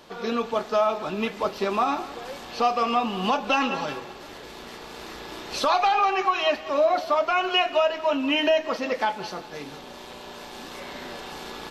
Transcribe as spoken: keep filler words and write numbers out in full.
दिनुपर्छ भन्ने पक्षमा सदनमा मतदान भयो। सदन भनेको यस्तो, सदनले गरेको निर्णय कसैले काट्न सक्दैन।